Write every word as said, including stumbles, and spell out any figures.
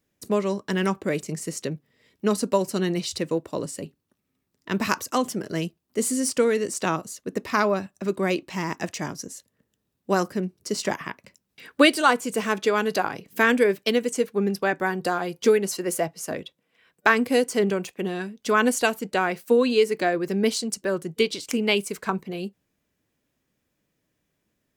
model and an operating system, not a bolt-on initiative or policy. And perhaps ultimately, this is a story that starts with the power of a great pair of trousers. Welcome to StratHack. We're delighted to have Joanna Dye, founder of innovative women's wear brand Dye, join us for this episode. Banker turned entrepreneur, Joanna started Dye four years ago with a mission to build a digitally native company